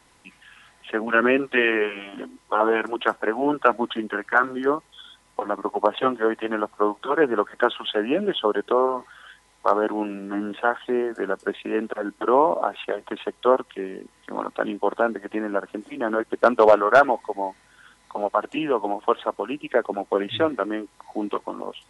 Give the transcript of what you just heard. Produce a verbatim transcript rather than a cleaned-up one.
Seguramente va a haber muchas preguntas, mucho intercambio, por la preocupación que hoy tienen los productores de lo que está sucediendo, y sobre todo va a haber un mensaje de la presidenta del P R O hacia este sector que, que bueno, tan importante que tiene la Argentina, ¿no? Y que tanto valoramos como, como partido, como fuerza política, como coalición, también junto con los